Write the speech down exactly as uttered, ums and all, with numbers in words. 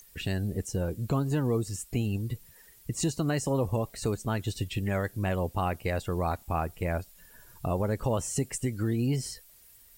version. It's a Guns N' Roses themed. It's just a nice little hook, so it's not just a generic metal podcast or rock podcast. Uh, what I call a six degrees.